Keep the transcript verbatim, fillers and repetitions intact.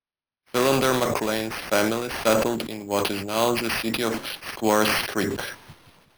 Philander McLean's family settled in what is now the city of Squaws Creek.